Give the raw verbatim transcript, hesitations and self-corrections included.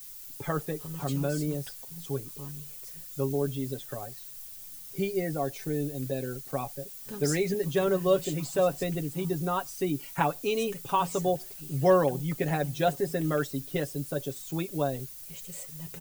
perfect, harmonious sweep, the Lord Jesus Christ. He is our true and better prophet. The reason that Jonah looked and he's so offended is he does not see how any possible world you could have justice and mercy kiss in such a sweet way